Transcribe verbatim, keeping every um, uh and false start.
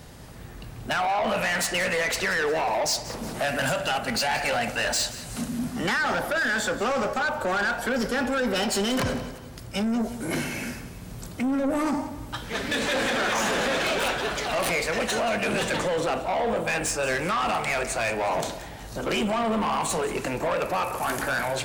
Now all the vents near the exterior walls have been hooked up exactly like this. And now the furnace will blow the popcorn up through the temporary vents and into the, in the, in the wall. Okay, so what you want to do is to close up all the vents that are not on the outside walls, but leave one of them off so that you can pour the popcorn kernels